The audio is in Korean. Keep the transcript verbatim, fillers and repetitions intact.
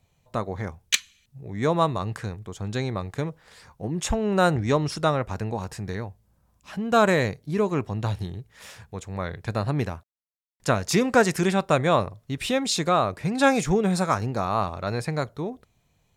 다고 해요. 위험한 만큼 또 전쟁인 만큼 엄청난 위험 수당을 받은 것 같은데요. 한 달에 일억을 번다니 뭐 정말 대단합니다. 자, 지금까지 들으셨다면 이 피엠씨가 굉장히 좋은 회사가 아닌가라는 생각도